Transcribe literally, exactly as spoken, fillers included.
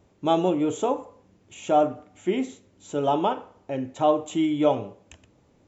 Mahmood Yusof Shaffiq Selamat and Chow Chee Yong